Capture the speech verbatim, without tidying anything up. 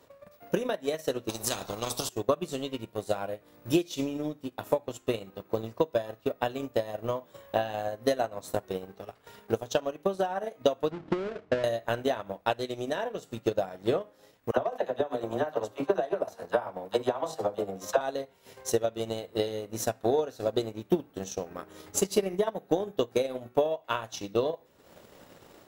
Prima di essere utilizzato il nostro sugo ha bisogno di riposare dieci minuti a fuoco spento con il coperchio all'interno eh, della nostra pentola. Lo facciamo riposare, dopodiché eh, andiamo ad eliminare lo spicchio d'aglio. Una volta che abbiamo eliminato lo spicchio d'aglio lo assaggiamo, vediamo se va bene di sale, se va bene eh, di sapore, se va bene di tutto, insomma. Se ci rendiamo conto che è un po' acido,